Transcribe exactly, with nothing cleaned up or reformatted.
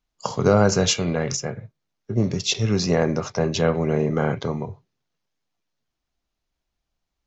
خدا ازشون نگذره. ببین به چه روزی انداختن جوونای مردمو.